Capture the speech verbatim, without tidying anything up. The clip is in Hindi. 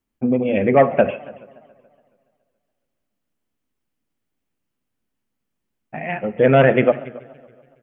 भी नहीं है, हेलीकॉप्टर। एरोप्लेन और हेलीकॉप्टर।